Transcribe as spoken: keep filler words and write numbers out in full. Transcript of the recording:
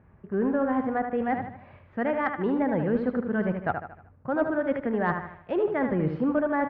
運動が始まっています。それがみんなの良い食プロジェクト。このプロジェクトにはエミちゃんというシンボルマー